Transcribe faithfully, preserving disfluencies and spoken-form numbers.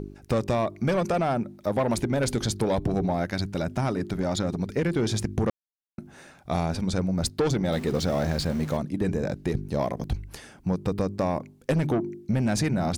Tota, meillä on tänään varmasti menestyksestä tullaan puhumaan ja käsittelemään tähän liittyviä asioita, mutta erityisesti puhutaan äh, semmoiseen mun mielestä tosi mielenkiintoiseen aiheeseen, mikä on identiteetti ja arvot. Mutta tota, ennen kuin mennään sinne asti,